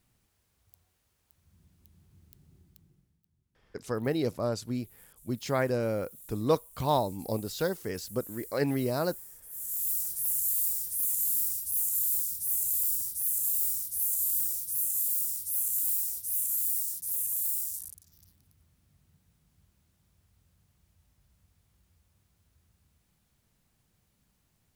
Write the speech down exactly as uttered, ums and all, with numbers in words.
For many of us, we we try to to look calm on the surface, but re- in reality,